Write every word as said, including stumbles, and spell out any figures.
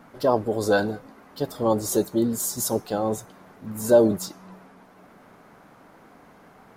Carbourzane, quatre-vingt-dix-sept mille six cent quinze Dzaoudzi